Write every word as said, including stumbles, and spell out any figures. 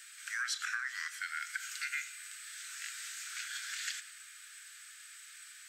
Boris Karloff in it.